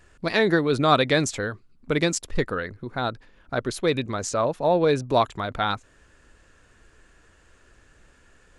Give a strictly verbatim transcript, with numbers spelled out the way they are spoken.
My anger was not against her, but against Pickering, who had, I persuaded myself, always blocked my path.